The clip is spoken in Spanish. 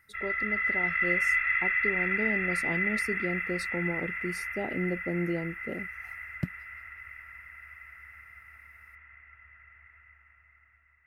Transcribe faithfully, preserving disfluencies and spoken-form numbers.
cortometrajes, actuando en los años siguientes como artista independiente.